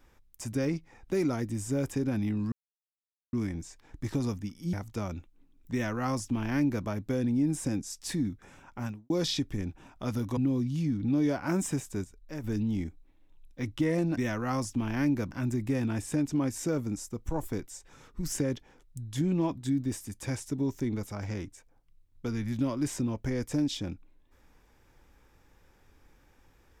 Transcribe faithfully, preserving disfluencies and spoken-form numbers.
Today, they lie deserted and in ruins because of the evil I have done. They aroused my anger by burning incense to and worshipping other gods nor you nor your ancestors ever knew. Again they aroused my anger, and again I sent my servants the prophets, who said, do not do this detestable thing that I hate. But they did not listen or pay attention.